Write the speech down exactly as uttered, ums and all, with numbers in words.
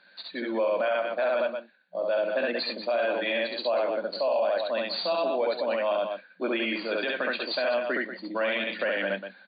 to uh, Malcolm Patman. Uh, that appendix entitled The Answer Slide Within the Solve, I explained some of what's going on with these uh, differential sound frequency brain entrainment